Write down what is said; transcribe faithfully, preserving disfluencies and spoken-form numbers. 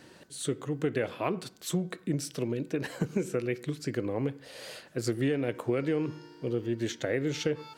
zur Gruppe der Handzuginstrumente. Das ist ein recht lustiger Name. Also wie ein Akkordeon oder wie die steirische.